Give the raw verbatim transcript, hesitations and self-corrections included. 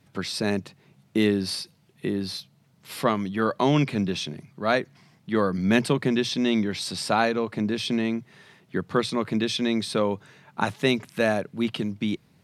percent is is from your own conditioning, right? Your mental conditioning, your societal conditioning, your personal conditioning. So I think that we can be